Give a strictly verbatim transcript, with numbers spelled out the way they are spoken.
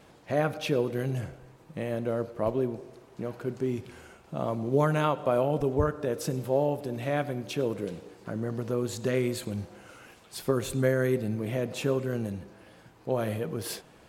have children and are probably, you know, could be um, worn out by all the work that's involved in having children. I remember those days when I was first married and we had children, and boy, it was